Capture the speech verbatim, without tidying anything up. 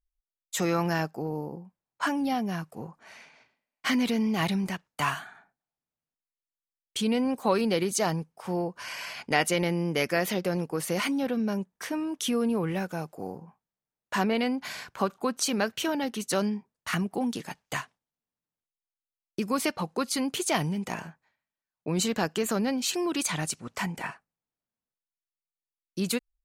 조용하고 황량하고 하늘은 아름답다. 비는 거의 내리지 않고 낮에는 내가 살던 곳의 한여름만큼 기온이 올라가고 밤에는 벚꽃이 막 피어나기 전 밤 공기 같다. 이곳에 벚꽃은 피지 않는다. 온실 밖에서는 식물이 자라지 못한다. 이 주